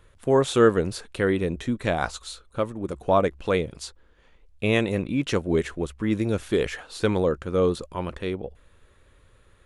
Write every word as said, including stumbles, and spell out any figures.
Four servants carried in two casks covered with aquatic plants, and in each of which was breathing a fish similar to those on the table.